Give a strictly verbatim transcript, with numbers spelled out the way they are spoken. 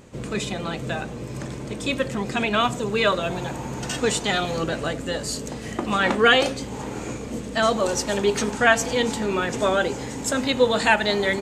push in like that. To keep it from coming off the wheel, though, I'm going to push down a little bit like this. My right elbow is going to be compressed into my body. Some people will have it in their